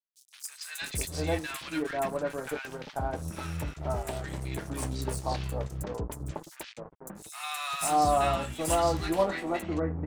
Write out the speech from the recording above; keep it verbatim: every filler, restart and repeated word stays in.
And then you can see it now whenever I hit the red pad, uh, the green meter pops up. So, so, uh, so now you want to select the right